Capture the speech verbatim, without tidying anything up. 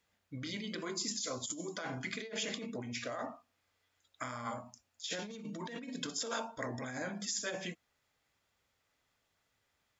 bílý dvojici střelců, tak vykryje všechny políčka a černý bude mít docela problém ty své figury